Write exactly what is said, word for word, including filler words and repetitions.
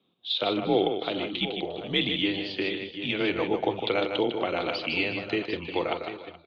salvó al equipo melillense y renovó contrato para la siguiente temporada.